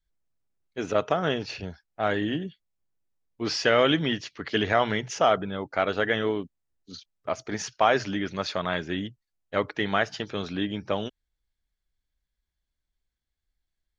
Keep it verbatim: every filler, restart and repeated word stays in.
Exatamente. Aí o céu é o limite, porque ele realmente sabe, né? O cara já ganhou os- as principais ligas nacionais aí, é o que tem mais Champions League, então